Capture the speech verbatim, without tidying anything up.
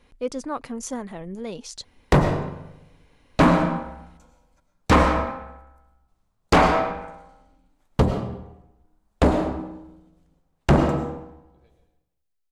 It does not concern her in the least.